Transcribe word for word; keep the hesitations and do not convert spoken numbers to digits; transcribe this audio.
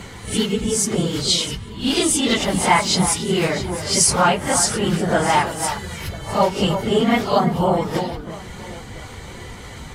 V B T's page. You can see the transactions here. Just swipe the screen to the left. Okay, payment on hold.